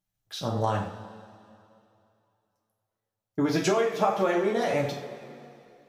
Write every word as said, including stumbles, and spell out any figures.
online. It was a joy to talk to Irina and